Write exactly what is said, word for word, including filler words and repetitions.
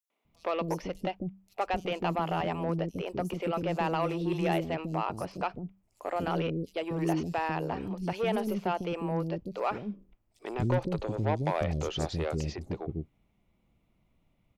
Loppujen lopuksi sitten pakattiin tavaraa ja muutettiin. Toki silloin keväällä oli hiljaisempaa, koska korona oli ja jylläs päällä, mutta hienosti saatiin muutettua. Mennään kohta tuohon vapaaehtoisasiaankin sitten, kun